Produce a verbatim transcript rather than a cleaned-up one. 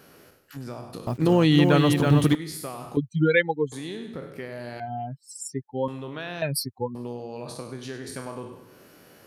Esatto. Noi dal nostro punto di vista continueremo così perché secondo me, secondo la strategia che stiamo adott